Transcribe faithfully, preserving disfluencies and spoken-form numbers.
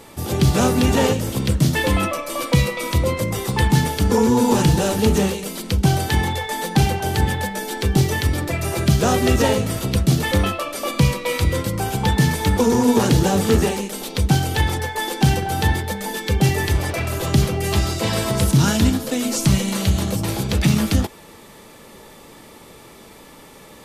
Lovely day. Ooh, what a lovely day. Lovely day. Ooh, what a lovely day. Smiling faces.